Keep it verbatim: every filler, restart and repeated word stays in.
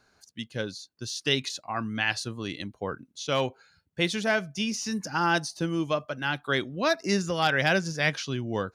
because the stakes are massively important. So Pacers have decent odds to move up, but not great. What is the lottery? How does this actually work?